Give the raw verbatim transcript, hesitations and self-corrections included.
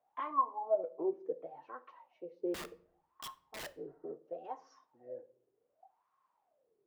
I'm a woman of the desert, she said, with her face. Yeah.